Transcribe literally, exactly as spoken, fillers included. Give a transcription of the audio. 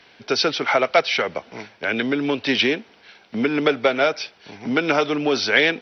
تسلسل حلقات الشعبه، يعني من المنتجين، من الملبنات، من هذو الموزعين،